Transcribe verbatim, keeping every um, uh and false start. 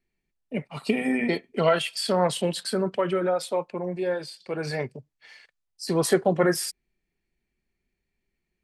É porque eu acho que são assuntos que você não pode olhar só por um viés. Por exemplo, se você compara esses